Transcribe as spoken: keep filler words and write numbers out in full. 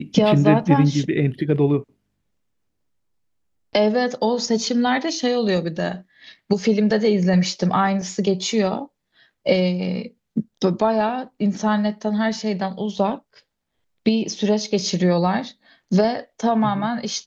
Ya İçinde zaten dediğin gibi entrika dolu. evet, o seçimlerde şey oluyor bir de. Bu filmde de izlemiştim. Aynısı geçiyor. Ee, b- Bayağı internetten her şeyden uzak bir süreç geçiriyorlar ve Hı hı. tamamen işte